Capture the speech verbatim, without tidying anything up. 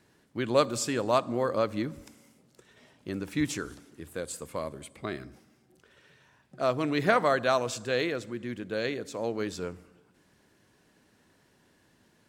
We'd love to see a lot more of you in the future, if that's the Father's plan. Uh, when we have our Dallas Day, as we do today, it's always a